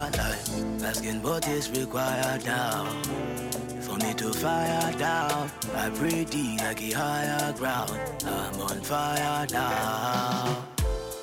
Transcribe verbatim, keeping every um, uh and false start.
Asking what is required now for me to fire down. I pray thee like a higher ground. I'm on fire now.